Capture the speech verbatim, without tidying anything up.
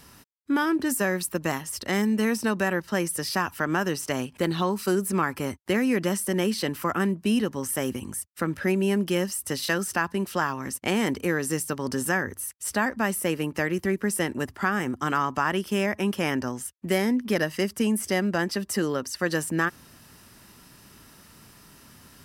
Mom deserves the best, and there's no better place to shop for Mother's Day than Whole Foods Market. They're your destination for unbeatable savings, from premium gifts to show-stopping flowers and irresistible desserts. Start by saving thirty-three percent with Prime on all body care and candles. Then get a fifteen-stem bunch of tulips for just nine dollars.